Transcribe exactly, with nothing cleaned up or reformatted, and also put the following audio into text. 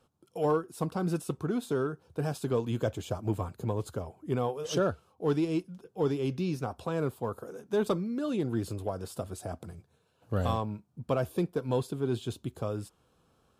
Or sometimes it's the producer that has to go, you got your shot, move on, come on, let's go. You know, sure. Or the or the A D's not planning for it. There's a million reasons why this stuff is happening. Right. Um, but I think that most of it is just because